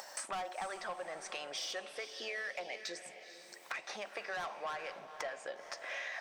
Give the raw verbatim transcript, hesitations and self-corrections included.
like Ellie Tolvanen's game should fit here, and it just, I can't figure out why it doesn't.